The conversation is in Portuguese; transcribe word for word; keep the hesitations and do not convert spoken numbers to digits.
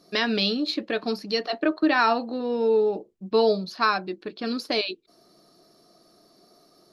minha mente pra conseguir até procurar algo bom, sabe, porque eu não sei.